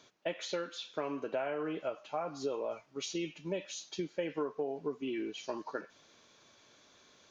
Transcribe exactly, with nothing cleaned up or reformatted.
"Excerpts from the Diary of Toddzilla" received mixed to favorable reviews from critics.